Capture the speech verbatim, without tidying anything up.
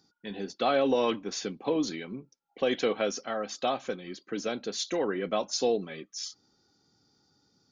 In his dialogue "The Symposium", Plato has Aristophanes present a story about soulmates.